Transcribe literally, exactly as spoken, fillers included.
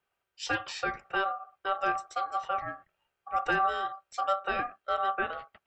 Chaque sultan adopte une formule, Mitanni tibétain et népalais.